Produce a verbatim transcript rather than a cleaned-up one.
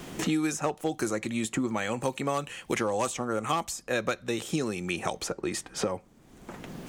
Few is helpful because I could use two of my own Pokemon, which are a lot stronger than Hops, uh, but the healing me helps at least, so